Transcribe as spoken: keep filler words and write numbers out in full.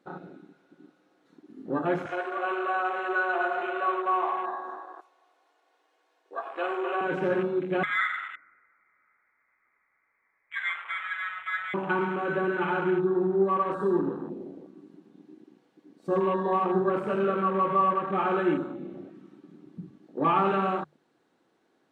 وأشهد أن لا إله إلا الله وحده لا شريك له محمدًا عبده ورسوله صلى الله وسلم وبارك عليه وعلى